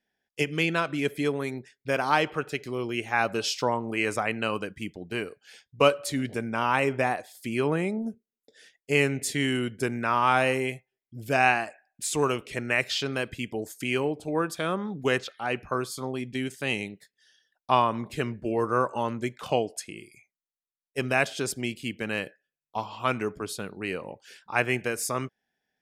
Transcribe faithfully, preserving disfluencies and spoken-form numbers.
It may not be a feeling that I particularly have as strongly as I know that people do. But to deny that feeling and to deny that sort of connection that people feel towards him, which I personally do think um, can border on the culty. And that's just me keeping it one hundred percent real. I think that some